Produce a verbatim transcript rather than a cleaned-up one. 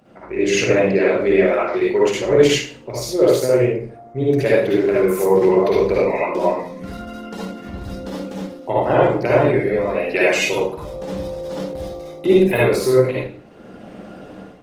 és lengyel vé-játékos van, és a ször szerint mindkettő előfordulhatott a vonatban. A H után jöjjön a lengyel sok. Itt először egy